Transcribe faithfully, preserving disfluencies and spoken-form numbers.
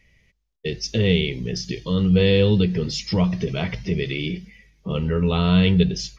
Its aim is to unveil the constructive activity underlying the destruction